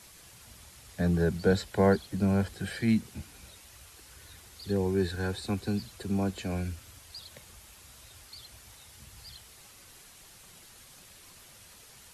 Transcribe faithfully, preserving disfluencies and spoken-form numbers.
And the best part, you don't have to feed. They always have something to munch on.